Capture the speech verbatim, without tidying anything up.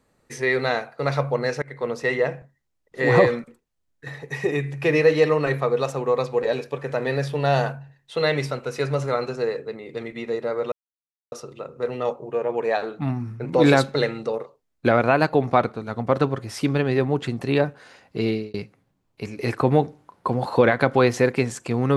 Sí, una, una japonesa que conocí allá. Wow. Eh, quería ir a Yellowknife a ver las auroras boreales, porque también es una, es una de mis fantasías más grandes de, de mi, de mi vida, ir a ver, las- la- ver una aurora boreal en Mm, todo su La, esplendor. la verdad la comparto, la comparto porque siempre me dio mucha intriga eh, el, el cómo, cómo Joraca puede ser que, es- que uno